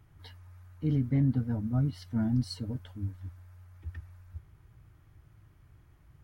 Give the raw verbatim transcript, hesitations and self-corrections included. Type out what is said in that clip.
Et les Bendover Boys Friends se retrouvent.